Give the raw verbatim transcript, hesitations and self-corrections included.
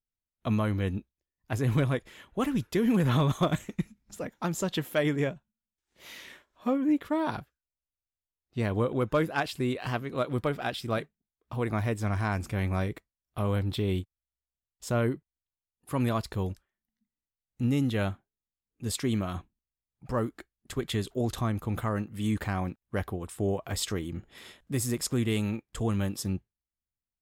a moment, as in we're like, what are we doing with our lives? It's like, I'm such a failure. Holy crap. Yeah, we're we're both actually having, like, we're both actually, like, holding our heads on our hands going, like, O M G. So, from the article, Ninja, the streamer, broke Twitch's all-time concurrent view count record for a stream. This is excluding tournaments and